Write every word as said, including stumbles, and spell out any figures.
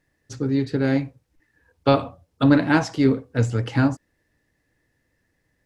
with you today, but I'm going to ask you as the counselor